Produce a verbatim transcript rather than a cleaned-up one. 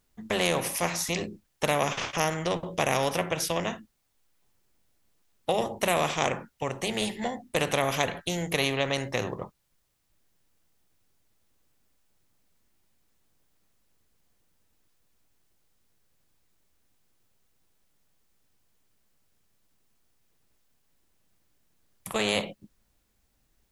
empleo fácil trabajando para otra persona o trabajar por ti mismo, pero trabajar increíblemente duro? Oye,